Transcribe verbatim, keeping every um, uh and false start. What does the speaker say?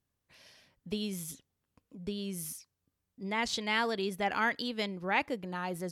these these nationalities that aren't even recognized as